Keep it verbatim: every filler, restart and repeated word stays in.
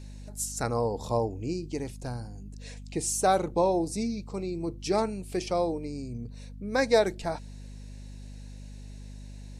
ثناخوانی گرفتند که سربازی کنیم و جان فشانیم، مگر که